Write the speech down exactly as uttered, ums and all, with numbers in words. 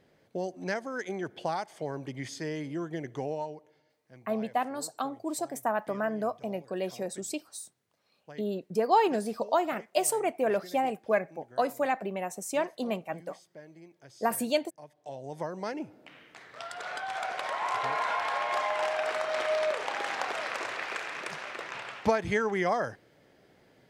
Well, never in your platform did you say you were going to go out and a invitarnos a un curso que estaba tomando en el colegio de sus hijos. Y llegó y nos dijo, oigan, es sobre teología del cuerpo. Hoy fue la primera sesión y me encantó. La siguiente... But here we are.